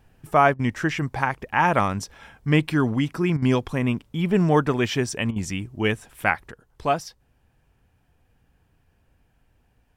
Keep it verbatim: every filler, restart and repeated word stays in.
Five nutrition-packed add-ons make your weekly meal planning even more delicious and easy with Factor. Plus,